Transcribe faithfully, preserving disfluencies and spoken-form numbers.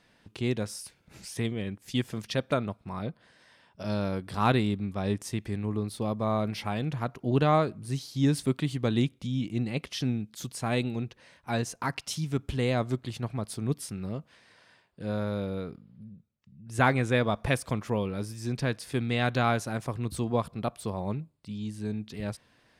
Okay, das sehen wir in vier, fünf Chaptern nochmal. Äh, gerade eben, weil C P null und so, aber anscheinend hat Oda sich hier es wirklich überlegt, die in Action zu zeigen und als aktive Player wirklich nochmal zu nutzen, ne? Äh, sagen ja selber Pest Control, also die sind halt für mehr da, als einfach nur zu beobachten und abzuhauen. Die sind erst